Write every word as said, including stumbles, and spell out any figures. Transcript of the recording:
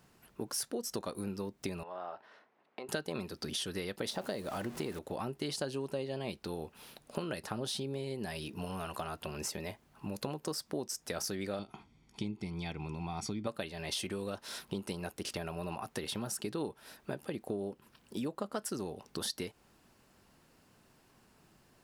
僕スポーツとか運動っていうのはエンターテインメントと一緒で、やっぱり社会がある程度こう安定した状態じゃないと本来楽しめないものなのかなと思うんですよね。もともとスポーツって遊びが原点にあるもの、まあ遊びばかりじゃない狩猟が原点になってきたようなものもあったりしますけど、まあ、やっぱりこう余暇活動として